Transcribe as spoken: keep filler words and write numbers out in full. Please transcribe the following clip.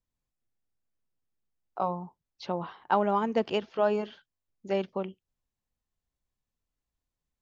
اه تشوح، او لو عندك اير فراير زي الفل.